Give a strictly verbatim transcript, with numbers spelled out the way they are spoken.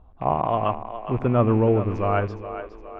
Ah, with another roll of his eyes.